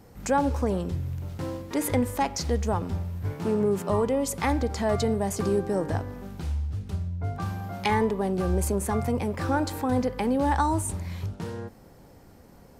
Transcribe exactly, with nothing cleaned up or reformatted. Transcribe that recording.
Drum clean. Disinfect the drum. Remove odors and detergent residue buildup. And when you're missing something and can't find it anywhere else,